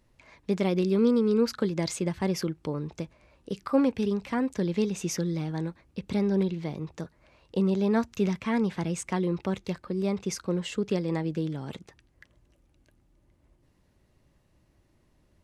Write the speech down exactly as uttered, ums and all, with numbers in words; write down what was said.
Vedrai degli omini minuscoli darsi da fare sul ponte e come per incanto le vele si sollevano e prendono il vento e nelle notti da cani farai scalo in porti accoglienti sconosciuti alle navi dei lord.